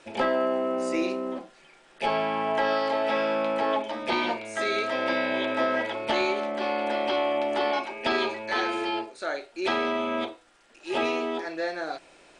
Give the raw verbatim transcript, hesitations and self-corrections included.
C, B, C, D, E, F, sorry, E, E, and then a